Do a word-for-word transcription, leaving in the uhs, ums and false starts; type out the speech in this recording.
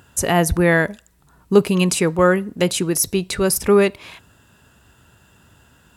as we're looking into your word, that you would speak to us through it.